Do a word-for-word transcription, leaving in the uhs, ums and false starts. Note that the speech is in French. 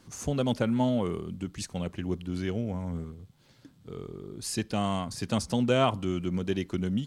fondamentalement, euh, depuis ce qu'on appelait le Web deux point zéro, hein, euh, euh, c'est, un, c'est un standard de, de modèle économique